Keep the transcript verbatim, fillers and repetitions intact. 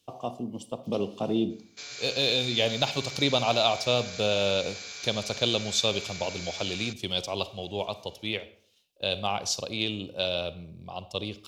في المستقبل القريب؟ يعني نحن تقريبا على أعتاب كما تكلموا سابقا بعض المحللين فيما يتعلق موضوع التطبيع مع إسرائيل عن طريق